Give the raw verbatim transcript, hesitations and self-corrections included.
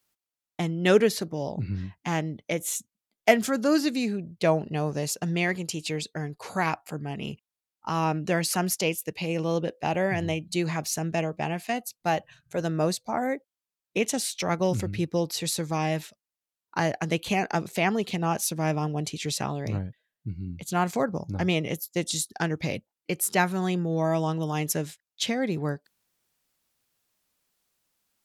and noticeable. Mm-hmm. And it's, and for those of you who don't know this, American teachers earn crap for money. Um, there are some states that pay a little bit better mm-hmm. and they do have some better benefits, but for the most part, it's a struggle mm-hmm. for people to survive. Uh, they can't, a family cannot survive on one teacher's salary. Right. Mm-hmm. It's not affordable. No. I mean, it's, it's just underpaid. It's definitely more along the lines of charity work.